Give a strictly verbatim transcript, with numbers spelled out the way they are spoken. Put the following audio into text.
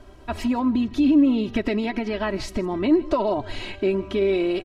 Bikini, que tenía que llegar este momento en que